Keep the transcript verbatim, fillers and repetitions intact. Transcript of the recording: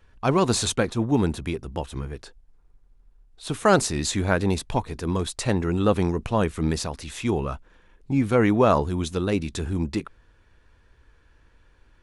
I rather suspect a woman to be at the bottom of it." Sir Francis, who had in his pocket a most tender and loving reply from Miss Altifiorla, knew very well who was the lady to whom Dick